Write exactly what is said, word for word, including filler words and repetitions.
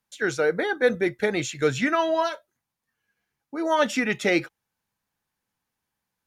it may have been Big Penny. She goes, you know what? We want you to take